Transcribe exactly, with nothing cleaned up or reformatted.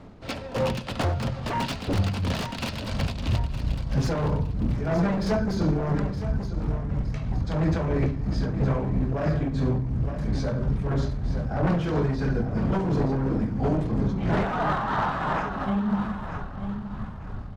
And so, you know, I'm going to accept this award. Tony told me, he said, you know, he'd like you to accept it first. I wasn't sure what he said, that the book was awarded, the old was awarded.